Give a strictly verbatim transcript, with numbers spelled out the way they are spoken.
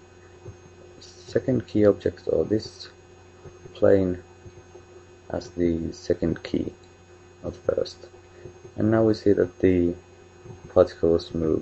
second key object, or this plane as the second key, not first. And now we see that the particles move